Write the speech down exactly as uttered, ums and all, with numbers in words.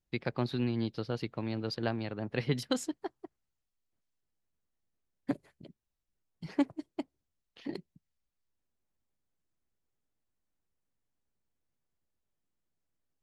Pica con sus niñitos así comiéndose la mierda entre ellos.